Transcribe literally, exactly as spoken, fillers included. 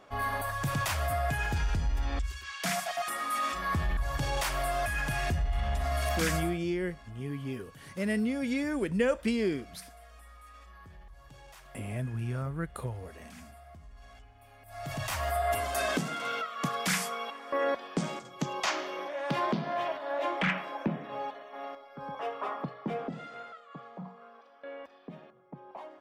For a new year, new you. And a new you with no pubes. And we are recording.